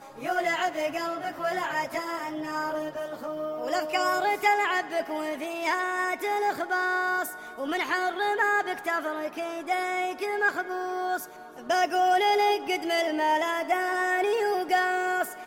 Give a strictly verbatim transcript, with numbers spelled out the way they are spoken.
يولع بقلبك ولعة النار بالخوف، والأفكار تلعب بك وفيها تلخبص، ومن حر ما بك تفرك يديك مخبوص. بقول لك قد من الملا داني وقص